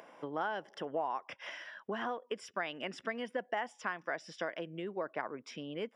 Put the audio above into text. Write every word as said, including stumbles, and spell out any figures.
Love to walk. Well, it's spring, and spring is the best time for us to start a new workout routine. It's